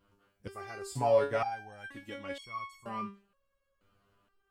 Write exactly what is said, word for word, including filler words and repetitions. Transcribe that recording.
if I had a smaller guy where I could get my shots from.